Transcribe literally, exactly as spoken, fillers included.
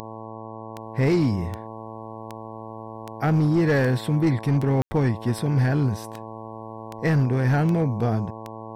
Hej! Amir är som vilken bra pojke som helst. Ändå är han mobbad